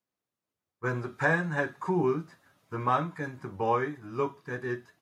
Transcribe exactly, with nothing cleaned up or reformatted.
When the pan had cooled, the monk and the boy looked at it